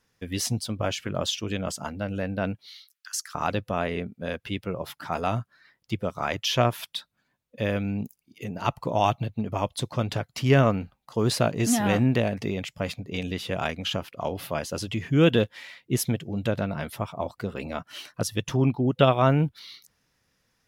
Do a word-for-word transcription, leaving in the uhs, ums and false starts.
Wir wissen zum Beispiel aus Studien aus anderen Ländern, dass gerade bei äh, People of Color die Bereitschaft, ähm, einen Abgeordneten überhaupt zu kontaktieren, größer ist, ja. wenn der die entsprechend ähnliche Eigenschaft aufweist. Also die Hürde ist mitunter dann einfach auch geringer. Also wir tun gut daran,